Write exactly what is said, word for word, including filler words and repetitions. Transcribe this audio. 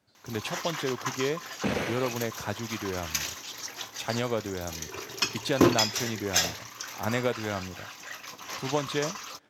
근데 첫 번째로 그게 여러분의 가족이 되어야 합니다. 자녀가 되어야 합니다. 믿지 않는 남편이 되어야 합니다. 아내가 되어야 합니다. 두 번째,